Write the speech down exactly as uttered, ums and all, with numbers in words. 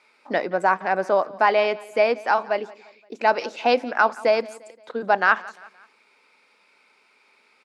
Ne, über Sachen, aber so, weil er jetzt selbst auch, weil ich, ich glaube, ich helfe ihm auch selbst drüber nach.